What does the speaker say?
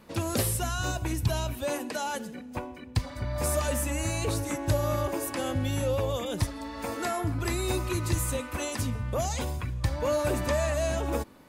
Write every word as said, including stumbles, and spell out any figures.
Tu sabes da verdade, só existem dois caminhos. Não brinque de ser crente, oi, pois Deus